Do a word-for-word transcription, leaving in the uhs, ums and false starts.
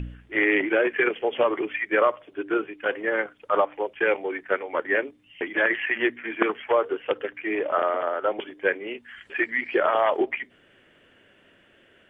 Et il a été responsable aussi des rapts de deux Italiens à la frontière mauritano-malienne. Il a essayé plusieurs fois de s'attaquer à la Mauritanie. C'est lui qui a occupé